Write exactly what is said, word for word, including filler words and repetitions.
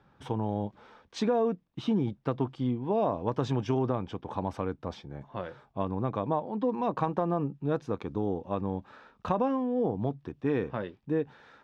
その違う日に行った時は私も冗談ちょっとかまされたしね、はい、あのなんかまあ本当まあ簡単なやつだけど、あのカバンを持ってて、はい、で